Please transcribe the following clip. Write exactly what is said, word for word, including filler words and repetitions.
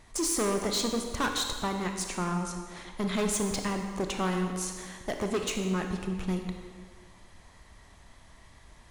She saw that she was touched by Nat's trials, and hastened to add the triumphs, that the victory might be complete.